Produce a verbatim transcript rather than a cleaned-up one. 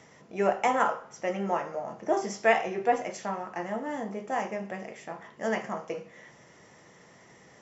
you will end up spending more and more because you spread you press extra mah I never mind later I go and press extra you know that kind of thing